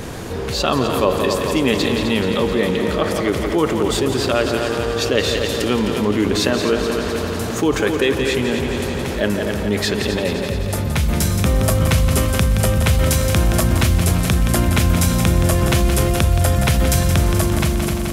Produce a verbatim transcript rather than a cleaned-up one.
Samengevat is de Teenage Engineering O P N een krachtige portable synthesizer slash drum module sampler, four track tape machine en mixer in één.